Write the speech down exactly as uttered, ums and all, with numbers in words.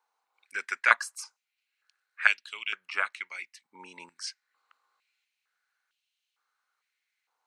that the texts had coded Jacobite meanings.